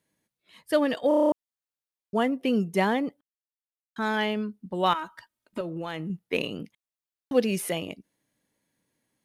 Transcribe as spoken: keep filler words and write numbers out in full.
So in order one thing done, time block the one thing. What he's saying.